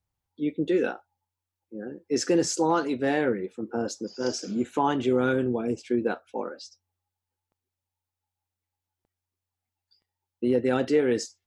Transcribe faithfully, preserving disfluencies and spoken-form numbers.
you can do that. You know, it's going to slightly vary from person to person. You find your own way through that forest. But yeah, the idea is